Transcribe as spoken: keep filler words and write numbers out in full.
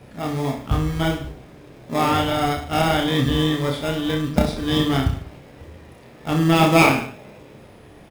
محمد وعلى آله وسلم تسليما. أما بعد